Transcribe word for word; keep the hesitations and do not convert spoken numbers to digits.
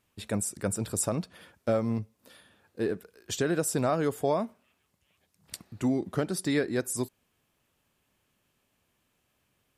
ich ganz, ganz interessant. Ähm, äh, stell dir das Szenario vor, du könntest dir jetzt so